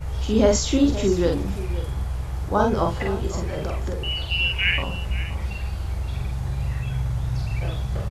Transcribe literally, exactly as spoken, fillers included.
She has three children, one of whom is an adopted.